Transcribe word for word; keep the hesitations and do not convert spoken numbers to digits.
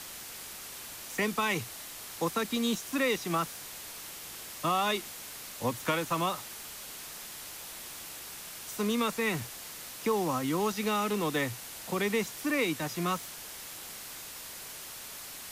先輩、お先に失礼します。はーい、お疲れ様。すみません。今日は用事があるので、これで失礼いたします。